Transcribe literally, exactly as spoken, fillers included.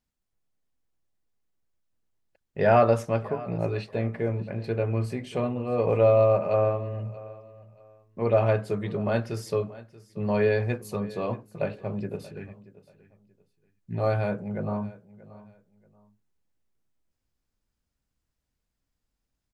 Ja, lass mal gucken. Also ich denke, entweder Musikgenre oder, ähm, oder halt so, wie du meintest, so neue Hits und so. Vielleicht haben die das hier. Neuheiten, genau.